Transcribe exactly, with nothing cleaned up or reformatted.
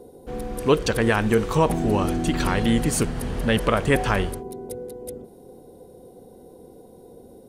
รถจักรยานยนต์ครอบครัวที่ขายดีที่สุดในประเทศไทย